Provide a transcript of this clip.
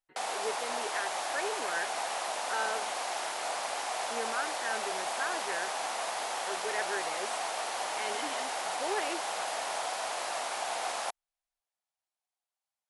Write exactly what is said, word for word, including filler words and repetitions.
within the ACT framework of your mom found a massager, or whatever it is, and boy,